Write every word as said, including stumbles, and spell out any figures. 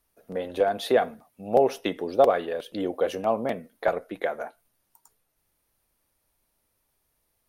Menja enciam, molts tipus de baies i, ocasionalment, carn picada.